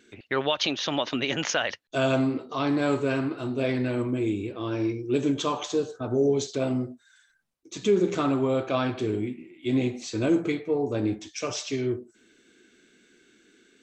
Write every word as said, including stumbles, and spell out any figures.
You're watching somewhat from the inside. Um, I know them and they know me. I live in Toxteth. I've always done. To do the kind of work I do, you need to know people. They need to trust you.